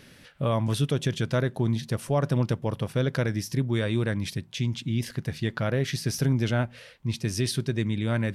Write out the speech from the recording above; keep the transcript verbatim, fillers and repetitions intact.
Am văzut o cercetare cu niște foarte multe portofele care distribuie aiurea niște cinci E T H câte fiecare și se strâng deja niște zeci sute de milioane